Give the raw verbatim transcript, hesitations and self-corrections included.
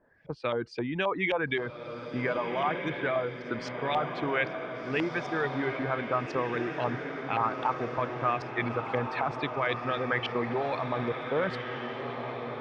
episode. So you know what you got to do. You got to like the show, subscribe to it, leave us a review if you haven't done so already on uh, Apple Podcasts. It is a fantastic way to not only make sure you're among the first